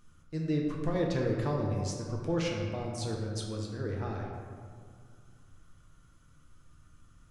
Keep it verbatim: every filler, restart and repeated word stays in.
In the proprietary colonies, the proportion of bond servants was very high.